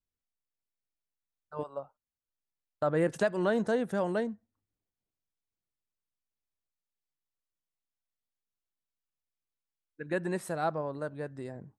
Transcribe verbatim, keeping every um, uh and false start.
لا والله. طب هي بتتلعب اونلاين؟ طيب فيها اونلاين؟ ده بجد نفسي العبها والله بجد يعني.